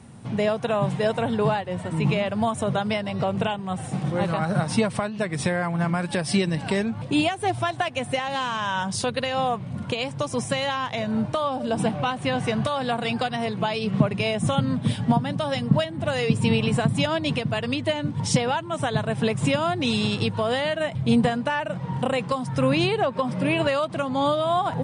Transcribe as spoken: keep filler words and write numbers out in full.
de otros de otros lugares, así que hermoso también encontrarnos. Bueno, acá. Hacía falta que se haga una marcha así en Esquel. Y hace falta que se haga, yo creo que esto suceda en todos los espacios y en todos los rincones del país, porque son momentos de encuentro, de visibilización y que permiten llevarnos a la reflexión y, y poder intentar reconstruir o construir de otro modo